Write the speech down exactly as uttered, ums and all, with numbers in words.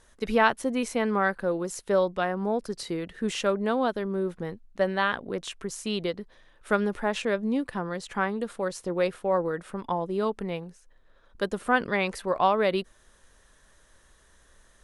The Piazza di San Marco was filled by a multitude who showed no other movement than that which proceeded from the pressure of newcomers trying to force their way forward from all the openings. But the front ranks were already